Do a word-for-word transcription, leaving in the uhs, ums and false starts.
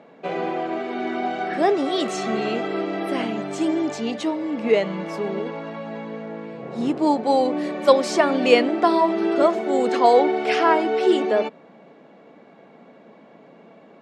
和你一起在荆棘中远足，一步步走向镰刀和斧头开辟的